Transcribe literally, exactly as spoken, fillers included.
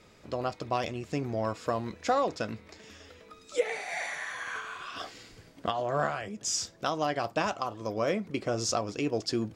Don't have to buy anything more from Charlton. Yeah! Alright. Now that I got that out of the way, because I was able to